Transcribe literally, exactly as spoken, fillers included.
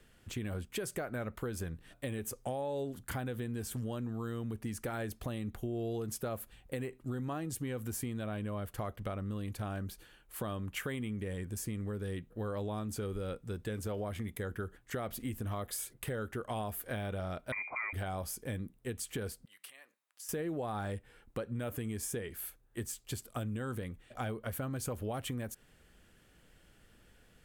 Chino has just gotten out of prison, and it's all kind of in this one room with these guys playing pool and stuff. And it reminds me of the scene that I know I've talked about a million times from Training Day, the scene where they, where Alonzo, the, the Denzel Washington character, drops Ethan Hawke's character off at a, a house. And it's just, you can't say why, but nothing is safe. It's just unnerving. I, I found myself watching that.